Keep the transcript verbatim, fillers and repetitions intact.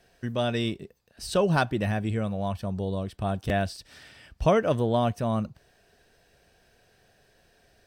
Everybody, so happy to have you here on the Locked On Bulldogs podcast, part of the Locked On